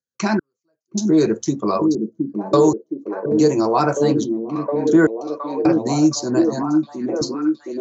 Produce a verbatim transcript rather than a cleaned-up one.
kind of the spirit of Tupelo. So getting a lot of things, spirit, a lot of needs, and, and